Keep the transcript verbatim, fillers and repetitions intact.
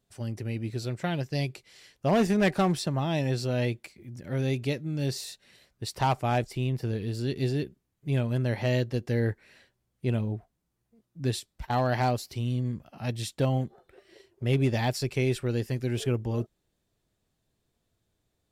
to me, because I'm trying to think. The only thing that comes to mind is like, are they getting this this top five team to the? Is it is it you know in their head that they're you know this powerhouse team? I just don't. Maybe that's the case where they think they're just going to blow.